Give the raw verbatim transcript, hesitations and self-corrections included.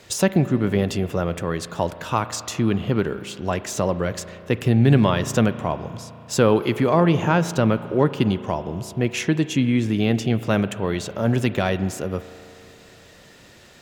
Second group of anti-inflammatories called COX two inhibitors, like Celebrex, that can minimize stomach problems. So if you already have stomach or kidney problems, make sure that you use the anti-inflammatories under the guidance of a